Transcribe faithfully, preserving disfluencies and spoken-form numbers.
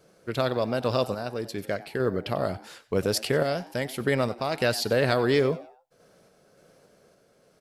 We're talking about mental health and athletes. We've got Kira Batara with us. Kira, thanks for being on the podcast today. How are you?